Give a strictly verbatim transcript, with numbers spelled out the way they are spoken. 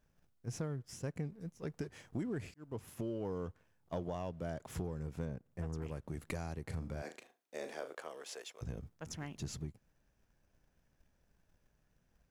It's our second. It's like the we were here before a while back for an event, and That's we were right. like, we've got to come back and have a conversation with him. That's right. Just we.